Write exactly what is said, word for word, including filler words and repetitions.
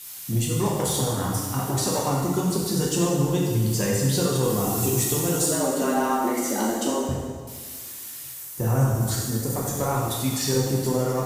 Když mi bylo osmnáct a už se o antikoncepci začalo mluvit více, jsem se rozhodla, že už tohle do svého těla dát nechci a začalo. Tyhle hustý, mě to fakt připadá hustý tři roky tolerovat